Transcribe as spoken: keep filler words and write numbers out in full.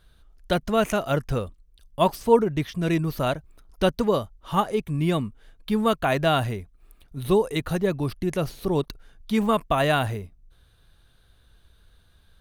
तत्त्वाचा अर्थ ऑक्सफोर्ड डिक्शनरीनुसार तत्त्व हा एक नियम किंवा कायदा आहे जो एखाद्या गोष्टीचा स्रोत किंवा पाया आहे.